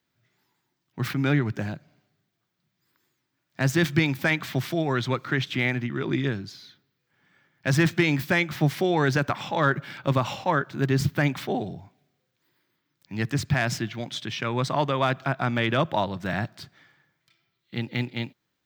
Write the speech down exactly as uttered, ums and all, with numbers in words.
We're familiar with that. As if being thankful for is what Christianity really is. As if being thankful for is at the heart of a heart that is thankful. And yet this passage wants to show us, although I, I made up all of that, in, in, in